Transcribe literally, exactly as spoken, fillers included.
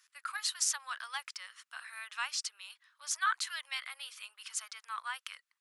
The course was somewhat elective, but her advice to me was not to admit anything because I did not like it.